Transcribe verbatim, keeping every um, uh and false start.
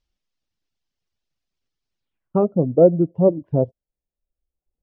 Kankam ben de tam tersi.